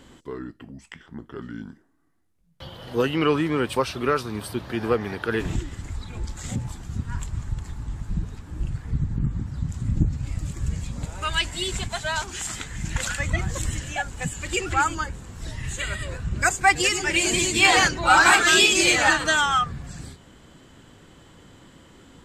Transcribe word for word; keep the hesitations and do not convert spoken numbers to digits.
ставит русских на колени. Владимир Владимирович, ваши граждане встают перед вами на колени. Помогите, пожалуйста. Господин президент, господин президент. Господин президент, помогите нам.